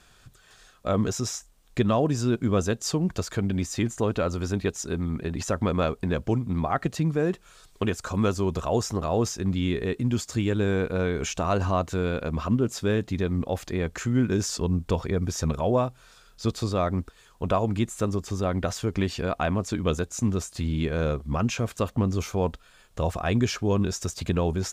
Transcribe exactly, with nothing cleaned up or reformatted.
Ähm, es ist genau diese Übersetzung, das können denn die Sales-Leute, also wir sind jetzt, im, ich sag mal immer, in der bunten Marketingwelt und jetzt kommen wir so draußen raus in die äh, industrielle, äh, stahlharte ähm, Handelswelt, die dann oft eher kühl ist und doch eher ein bisschen rauer sozusagen. Und darum geht es dann sozusagen, das wirklich äh, einmal zu übersetzen, dass die äh, Mannschaft, sagt man so short, darauf eingeschworen ist, dass die genau wissen,